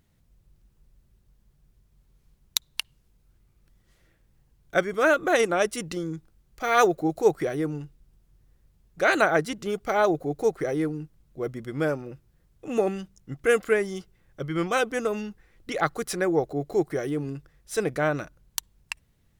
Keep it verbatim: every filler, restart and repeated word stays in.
Abimaman na agye din paa wɔ kookoo kuayɛ mu. Ghana agye din paa wɔ kookoo kuayɛ mu wɔ abibiman mu. Mmom, mprempren yi, abibiman binom di akotene wɔ kookoo kuayɛ mu sene Ghana.